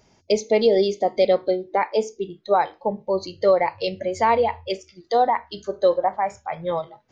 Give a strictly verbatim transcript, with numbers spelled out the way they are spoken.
Es periodista, terapeuta espiritual, compositora, empresaria, escritora y fotógrafa española.